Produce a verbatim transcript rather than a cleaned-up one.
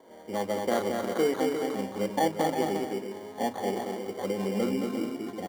Dans un cadre cohérent entre intégrer, entraîner des problèmes de mobilité,